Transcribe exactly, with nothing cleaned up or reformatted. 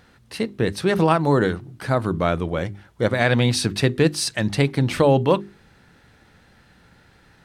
Tidbits. We have a lot more to cover, by the way. We have Adam Ace of Tidbits and Take Control book.